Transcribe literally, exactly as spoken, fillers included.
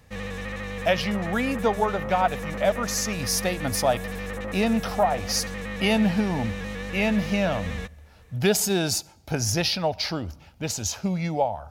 As you read the Word of God, if you ever see statements like, in Christ, in whom, in Him, this is positional truth. This is who you are.